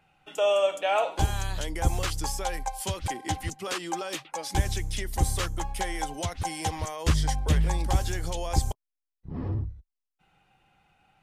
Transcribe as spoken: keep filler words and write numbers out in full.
Thugged out. Ain't got much to say. Fuck it, if you play, you lay. Snatch a kid from Circle K is Wacky in my ocean spray. Project hoe I